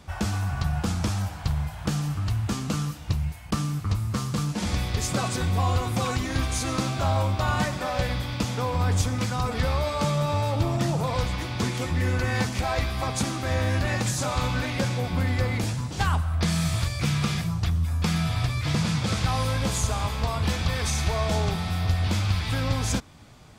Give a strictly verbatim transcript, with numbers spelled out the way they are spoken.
It's not important for you to know my name, nor I to know yours. We communicate for two minutes only, it will be enough. Knowing that someone in this world feels